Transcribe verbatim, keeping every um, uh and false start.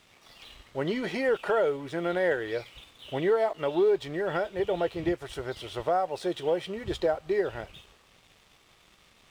When you hear crows in an area, when you're out in the woods and you're hunting, it don't make any difference if it's a survival situation, you're just out deer hunting.